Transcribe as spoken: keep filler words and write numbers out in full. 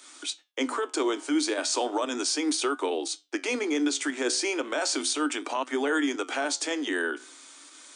and crypto enthusiasts all run in the same circles. The gaming industry has seen a massive surge in popularity in the past ten years.